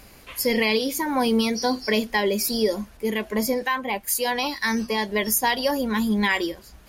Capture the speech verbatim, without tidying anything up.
Se realizan movimientos preestablecidos, que representan reacciones ante adversarios imaginarios.